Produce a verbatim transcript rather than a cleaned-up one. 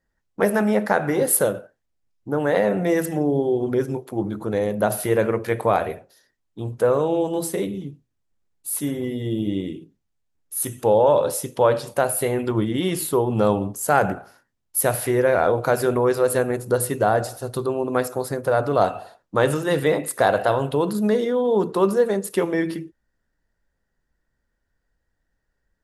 Mas na minha cabeça, não é mesmo o mesmo público, né, da feira agropecuária. Então, não sei se se, po se pode estar sendo isso ou não, sabe? Se a feira ocasionou o esvaziamento da cidade, tá todo mundo mais concentrado lá. Mas os eventos, cara, estavam todos meio, todos os eventos que eu meio que